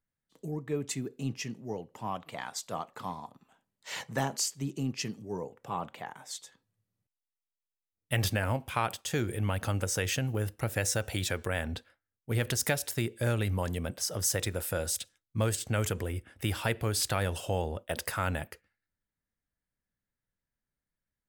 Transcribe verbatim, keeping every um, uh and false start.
or go to ancient world podcast dot com. That's the Ancient World Podcast. And now, part two in my conversation with Professor Peter Brand. We have discussed the early monuments of Seti the First, most notably the hypostyle hall at Karnak.